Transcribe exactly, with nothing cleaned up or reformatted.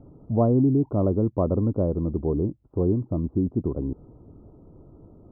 വയലിലെ കളകൾ പടർന്നു കയറുന്നതുപോലെ സ്വയം സംശയിച്ചു തുടങ്ങി.